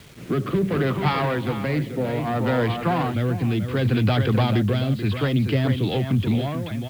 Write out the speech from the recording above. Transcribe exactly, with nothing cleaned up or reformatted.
recuperative powers of baseball are very strong. American League President Doctor Bobby Brown says training camps will open tomorrow.